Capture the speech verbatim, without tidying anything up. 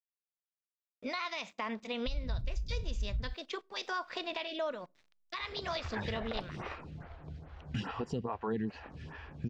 Nada es tan tremendo. Te estoy diciendo que yo puedo generar el oro. Para mí no es un problema. What's up, operators?